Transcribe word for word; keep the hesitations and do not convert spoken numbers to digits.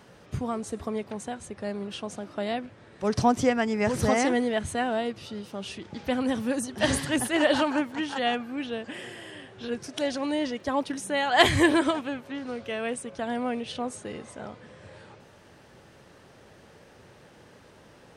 Pour un de ses premiers concerts, c'est quand même une chance incroyable. Pour le trentième anniversaire. Pour le trentième anniversaire, ouais. Et puis, enfin, je suis hyper nerveuse, hyper stressée. Là, j'en peux plus. Je suis à bout. Je, je, toute la journée, j'ai quarante ulcères. Là, j'en peux plus. Donc, euh, ouais, c'est carrément une chance. C'est, c'est un...